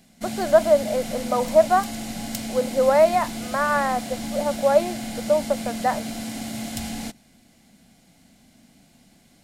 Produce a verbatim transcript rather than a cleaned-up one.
بص الراجل الموهبة والهواية مع تسويقها كويس بتوصل صدقني.